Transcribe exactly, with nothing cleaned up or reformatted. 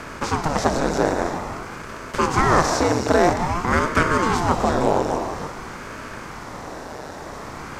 chi tutta zero, che già ha sempre l'antagonismo con l'uomo.